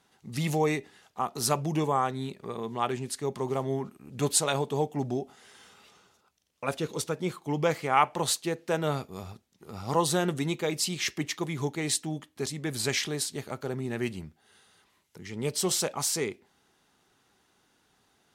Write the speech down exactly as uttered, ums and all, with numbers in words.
vývoj a zabudování mládežnického programu do celého toho klubu. Ale v těch ostatních klubech já prostě ten hrozen vynikajících špičkových hokejistů, kteří by vzešli z těch akademií, nevidím. Takže něco se asi